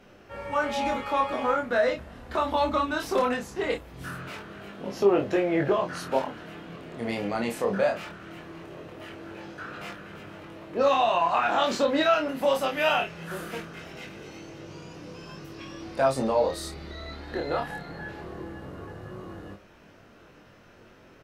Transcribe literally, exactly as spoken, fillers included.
Why don't you give a cock a home, babe? Come honk on this one instead. What sort of thing you got, Spot? You mean money for a bet? Yo, I have some yen for some yen. Thousand dollars. Good enough.